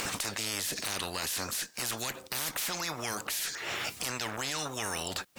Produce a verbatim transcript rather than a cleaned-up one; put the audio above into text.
to these adolescents is what actually works in the real world